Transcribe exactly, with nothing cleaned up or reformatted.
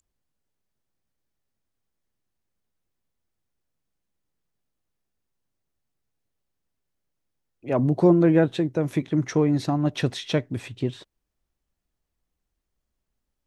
Ya bu konuda gerçekten fikrim çoğu insanla çatışacak bir fikir.